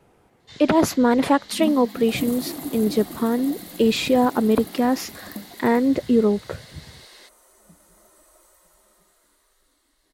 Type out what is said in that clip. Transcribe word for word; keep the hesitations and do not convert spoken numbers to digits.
It has manufacturing operations in Japan, Asia, Americas, and Europe.